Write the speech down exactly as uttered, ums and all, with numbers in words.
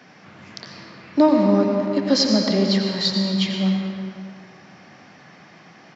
Ну вот, и посмотреть у вас нечего.